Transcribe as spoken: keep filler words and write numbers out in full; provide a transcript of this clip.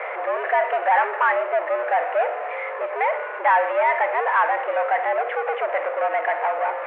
धुल करके गर्म पानी से धुल करके इसमें डाल दिया है कटहल। आधा किलो कटहल है, छोटे छोटे टुकड़ों में कटा हुआ।